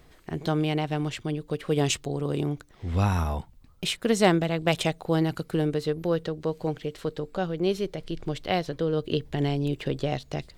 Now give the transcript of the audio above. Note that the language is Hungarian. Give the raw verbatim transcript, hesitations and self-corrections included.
nem tudom mi a neve most mondjuk, hogy hogyan spóroljunk. Wow! És akkor az emberek becsekkolnak a különböző boltokból konkrét fotókkal, hogy nézzétek, itt most ez a dolog éppen ennyi, úgyhogy gyertek.